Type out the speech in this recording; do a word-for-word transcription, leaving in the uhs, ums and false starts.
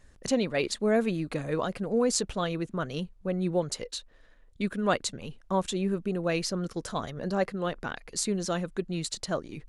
At any rate, wherever you go, I can always supply you with money when you want it. You can write to me after you have been away some little time, and I can write back as soon as I have good news to tell you.